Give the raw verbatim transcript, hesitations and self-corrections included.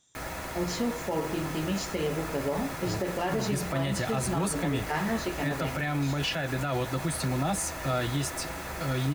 El seu фолк интимиста и evocador es declara без понятия а с госками это прям большая беда. Вот, допустим, у нас э, есть э,